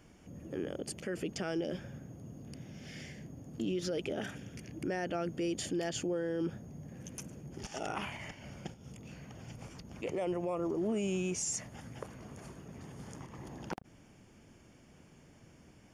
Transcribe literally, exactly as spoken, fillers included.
And now it's perfect time to use like a Mad Dog Baits finesse worm. Uh, get an underwater release.